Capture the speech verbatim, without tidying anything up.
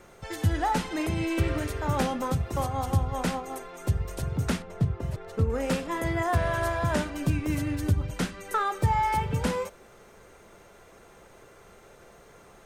Love me with all my faults, the way I love you, I'm begging.